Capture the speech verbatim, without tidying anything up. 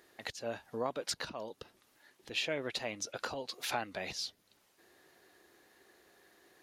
Actor Robert Culp, the show retains a cult fan base.